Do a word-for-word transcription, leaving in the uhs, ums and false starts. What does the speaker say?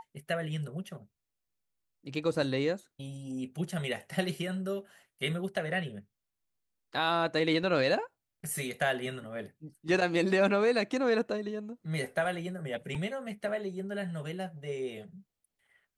Estaba leyendo mucho. ¿Y qué cosas leías? Y pucha, mira, estaba leyendo que a mí me gusta ver anime. Ah, ¿estáis leyendo novela? Sí, estaba leyendo novelas. Yo también leo novelas. ¿Qué novela estáis leyendo? Mira, estaba leyendo, mira, primero me estaba leyendo las novelas de,